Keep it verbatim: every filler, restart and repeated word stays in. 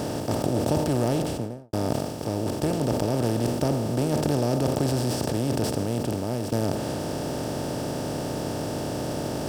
o copywriting, né? O termo da palavra, ele está bem atrelado a coisas escritas também e tudo mais, né?